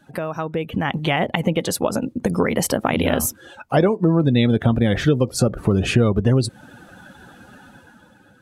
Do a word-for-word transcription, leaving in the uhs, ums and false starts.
go? How big can that get? I think it just wasn't the greatest of ideas. Yeah. I don't remember the name of the company. I should have looked this up before the show, but there was